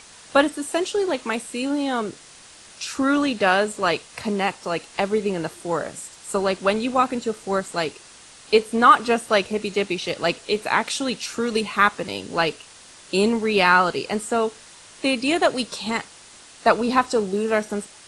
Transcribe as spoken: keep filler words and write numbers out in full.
But it's essentially like mycelium truly does like connect like everything in the forest. So like when you walk into a forest, like it's not just like hippy dippy shit, like it's actually truly happening like in reality. And so the idea that we can't, that we have to lose our sense